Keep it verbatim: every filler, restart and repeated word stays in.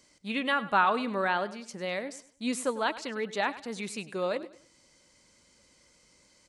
You do not bow your morality to theirs. You select and reject as you see good.